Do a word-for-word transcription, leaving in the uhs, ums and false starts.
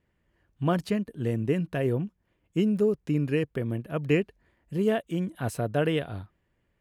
Merchant ᱞᱮᱱᱫᱮᱱ ᱛᱟᱭᱚᱢ ᱤᱧ ᱫᱚ ᱛᱤᱱᱨᱮ ᱯᱮᱢᱮᱱᱴ ᱟᱯᱰᱮᱴ ᱨᱮᱭᱟᱜ ᱤᱧ ᱟᱸᱥᱟ ᱫᱟᱲᱤᱭᱟᱜᱼᱟ ?